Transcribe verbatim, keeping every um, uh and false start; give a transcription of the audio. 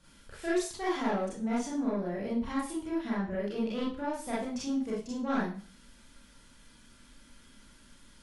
First beheld Metamoller in passing through Hamburg in April seventeen fifty-one.